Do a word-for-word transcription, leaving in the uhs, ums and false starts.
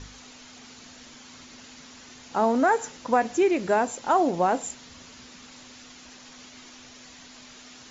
А у нас в квартире газ, а у вас?